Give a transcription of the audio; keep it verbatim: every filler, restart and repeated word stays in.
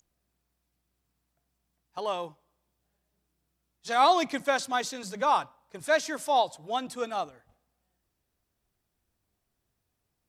Hello? You say, I only confess my sins to God. Confess your faults one to another.